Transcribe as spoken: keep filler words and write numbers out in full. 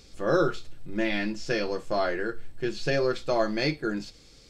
first manned sailor fighter, because Sailor Star Maker and